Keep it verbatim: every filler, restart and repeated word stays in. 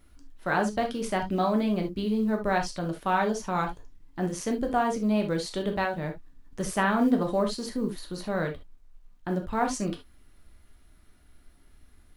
For as Becky sat moaning and beating her breast on the fireless hearth, and the sympathizing neighbours stood about her, the sound of a horse's hoofs was heard, and the parson